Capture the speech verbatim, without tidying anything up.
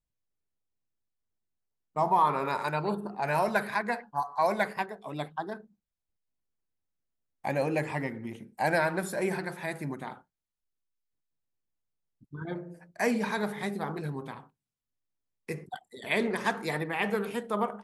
طبعا انا انا بص، انا هقول لك حاجه اقول لك حاجه اقول لك حاجه انا اقول لك حاجه كبيره. انا عن نفسي اي حاجه في حياتي متعه. فاهم؟ اي حاجه في حياتي بعملها متعه. الت- علم حتى يعني بعيدا عن الحته بره.